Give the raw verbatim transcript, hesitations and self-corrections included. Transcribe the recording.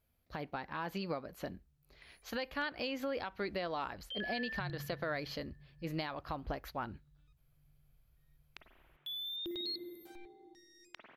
played by Ozzy Robertson. So they can't easily uproot their lives, and any kind of separation is now a complex one.